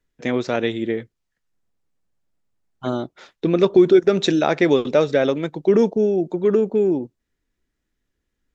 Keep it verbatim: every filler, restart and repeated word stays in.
हैं वो सारे हीरे। हाँ। तो मतलब कोई तो एकदम चिल्ला के बोलता है उस डायलॉग में, कुकड़ू कू कुकड़ू कू।